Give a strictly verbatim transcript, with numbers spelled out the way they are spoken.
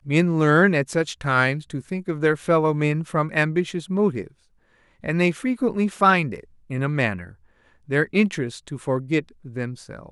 Men learn at such times to think of their fellow men from ambitious motives, and they frequently find it, in a manner, their interest to forget themselves.